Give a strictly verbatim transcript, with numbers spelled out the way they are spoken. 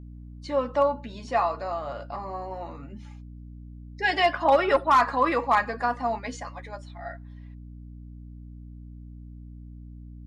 就都比较的，嗯，对对，口语化，口语化。就刚才我没想到这个词儿。